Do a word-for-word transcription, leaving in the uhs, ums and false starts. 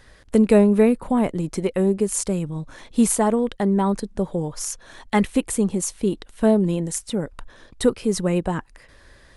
Then going very quietly to the ogre's stable, he saddled and mounted the horse, and fixing his feet firmly in the stirrup, took his way back.